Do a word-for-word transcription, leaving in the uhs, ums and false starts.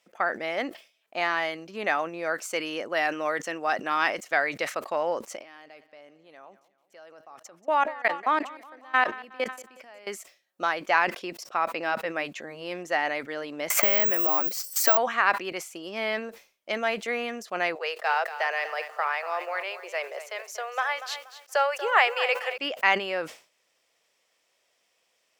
apartment. And, you know, New York City landlords and whatnot, it's very difficult. And I've been, you know, dealing with lots of water and laundry from that. Maybe it's because my dad keeps popping up in my dreams and I really miss him. And while I'm so happy to see him in my dreams, when I wake up, then I'm like crying all morning because I miss him so much. So yeah, I mean, it could be any of